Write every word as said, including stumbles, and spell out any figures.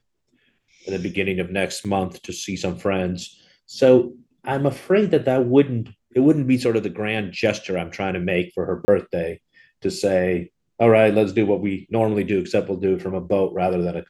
in the beginning of next month to see some friends. So I'm afraid that that wouldn't, it wouldn't be sort of the grand gesture I'm trying to make for her birthday to say, all right, let's do what we normally do, except we'll do it from a boat rather than a